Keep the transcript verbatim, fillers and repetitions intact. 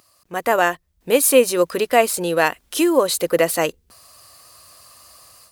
またはメッセージを繰り返すには キュー を押してください。